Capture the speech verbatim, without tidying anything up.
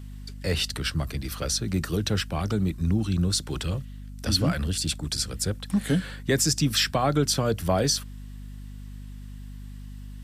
Echt Geschmack in die Fresse. Gegrillter Spargel mit Nuri-Nussbutter. Das mhm. war ein richtig gutes Rezept. Okay. Jetzt ist die Spargelzeit weiß.